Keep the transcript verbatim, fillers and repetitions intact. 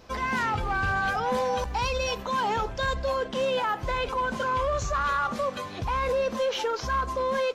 Cavalo, ele correu tanto que até encontrou um sapo. Ele bicho salto e